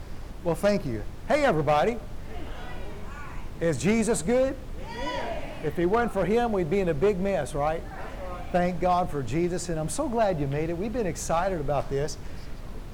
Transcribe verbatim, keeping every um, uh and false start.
Well, thank you. Hey, everybody. Is Jesus good? If it weren't for Him, we'd be in a big mess, right? Thank God for Jesus, and I'm so glad you made it. We've been excited about this.